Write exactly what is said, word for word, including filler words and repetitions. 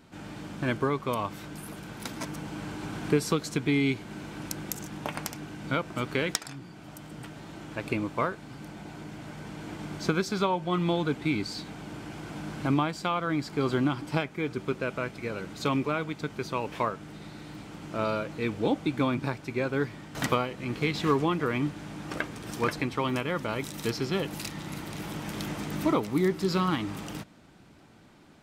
and it broke off. This looks to be, oh, okay, that came apart. So this is all one molded piece, and my soldering skills are not that good to put that back together. So I'm glad we took this all apart. Uh, it won't be going back together, but in case you were wondering what's controlling that airbag, this is it. What a weird design.